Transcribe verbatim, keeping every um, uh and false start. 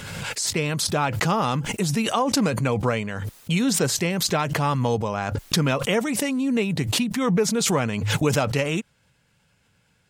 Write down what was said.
Stamps dot com is the ultimate no-brainer. Use the Stamps dot com mobile app to mail everything you need to keep your business running with up to eight